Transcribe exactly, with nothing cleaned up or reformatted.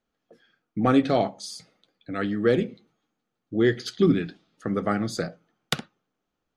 Money talks, and are you ready? We're excluded from the vinyl set.